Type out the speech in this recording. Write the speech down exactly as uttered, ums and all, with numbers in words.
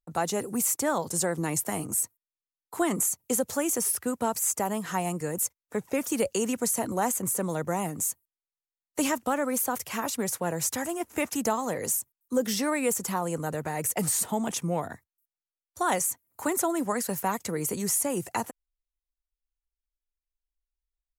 budget, we still deserve nice things. Quince is a place to scoop up stunning high-end goods for fifty to eighty percent less than similar brands. They have buttery soft cashmere sweaters starting at fifty dollars, luxurious Italian leather bags, and so much more. Plus, Quince only works with factories that use safe, ethical